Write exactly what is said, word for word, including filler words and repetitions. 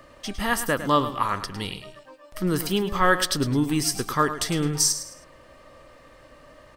She passed that love on to me. From the theme parks to the movies to the cartoons,